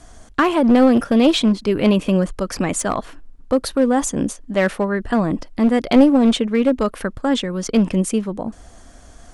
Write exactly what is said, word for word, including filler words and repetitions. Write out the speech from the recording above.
I had no inclination to do anything with books myself. Books were lessons, therefore repellent, and that anyone should read a book for pleasure was inconceivable.